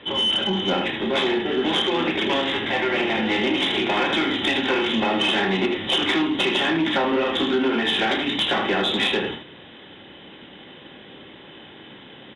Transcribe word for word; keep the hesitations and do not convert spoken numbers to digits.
Moskova'daki bazı terör eylemlerinin istihbarat örgütleri tarafından düzenlenip suçun Çeçen insanlara atıldığını öne süren bir kitap yazmıştı.